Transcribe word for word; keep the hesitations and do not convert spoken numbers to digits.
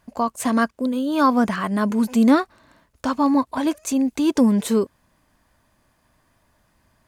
कक्षामा कुनै अवधारणा बुझ्दिनँ तब म अलिक चिन्तित हुन्छु।